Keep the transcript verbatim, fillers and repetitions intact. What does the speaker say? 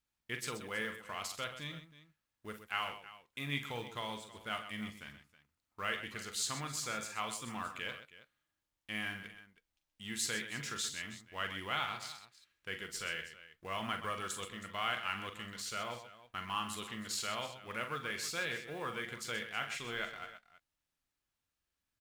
It's a way of prospecting without any cold calls, without anything, right? Because if someone says, how's the market? And you say, interesting, why do you ask? They could say, well, my brother's looking to buy, I'm looking to sell, my mom's looking to sell, whatever they say. Or they could say, actually, I,